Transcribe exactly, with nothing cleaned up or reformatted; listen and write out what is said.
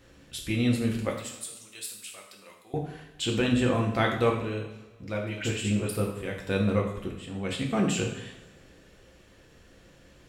z pieniędzmi w dwa tysiące dwudziestym czwartym roku. Czy będzie on tak dobry dla większości inwestorów jak ten rok, który się właśnie kończy?